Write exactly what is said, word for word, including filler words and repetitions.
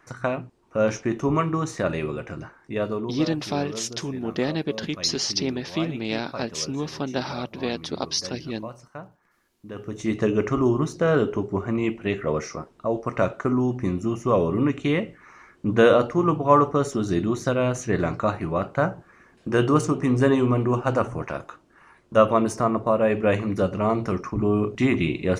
Jedenfalls tun moderne Betriebssysteme viel mehr, als nur von der Hardware zu abstrahieren. د اتو لوبغاړو په سوځېدو سره سریلانکا هیواد ته د دوه سوه پنځه نوي منډو هدف وټاک. د افغانستان لپاره ابراهیم ځدران تر ټولو ډېرې یا